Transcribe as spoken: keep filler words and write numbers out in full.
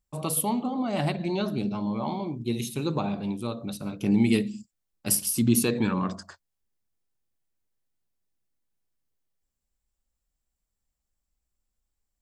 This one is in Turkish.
hafta sondu ama ya her gün yazmıyordu ama ama geliştirdi bayağı beni Zuhat mesela kendimi gel eskisi gibi hissetmiyorum artık.